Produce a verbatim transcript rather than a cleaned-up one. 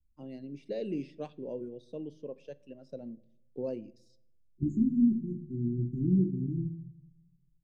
اه يعني مش لاقي اللي يشرح له او يوصل له الصورة بشكل مثلا كويس.